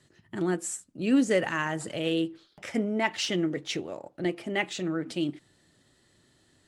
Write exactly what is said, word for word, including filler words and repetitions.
And let's use it as a connection ritual and a connection routine.